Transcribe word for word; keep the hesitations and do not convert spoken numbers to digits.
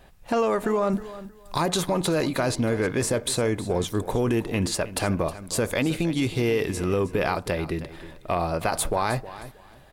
Hello everyone. I just want to let you guys know that this episode was recorded in September, so if anything you hear is a little bit outdated, uh, that's why.